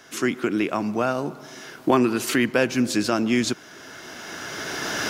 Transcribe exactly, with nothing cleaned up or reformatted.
frequently unwell. One of the three bedrooms is unusable.